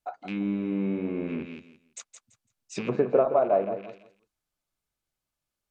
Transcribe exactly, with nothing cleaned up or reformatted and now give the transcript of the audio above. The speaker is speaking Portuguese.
E se você trabalhar e